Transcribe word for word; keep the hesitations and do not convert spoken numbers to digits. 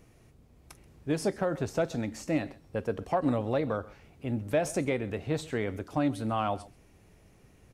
This occurred to such an extent that the Department of Labor investigated the history of the claims denials